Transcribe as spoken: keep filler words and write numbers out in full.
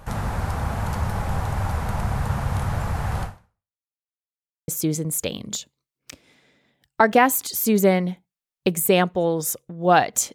Susan Stange. Our guest, Susan, examples what